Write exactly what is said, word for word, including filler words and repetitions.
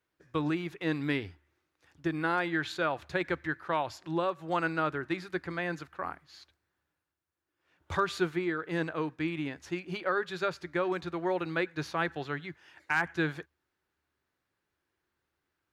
Believe in me. Deny yourself. Take up your cross. Love one another. These are the commands of Christ. Persevere in obedience. He, he urges us to go into the world and make disciples. Are you active